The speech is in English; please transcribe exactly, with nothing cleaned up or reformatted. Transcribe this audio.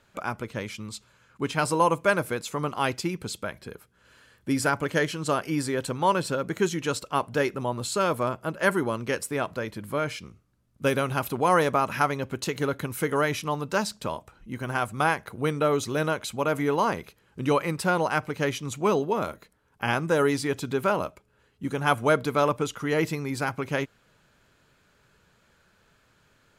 applications, which has a lot of benefits from an I T perspective. These applications are easier to monitor because you just update them on the server and everyone gets the updated version. They don't have to worry about having a particular configuration on the desktop. You can have Mac, Windows, Linux, whatever you like, and your internal applications will work. And they're easier to develop. You can have web developers creating these applications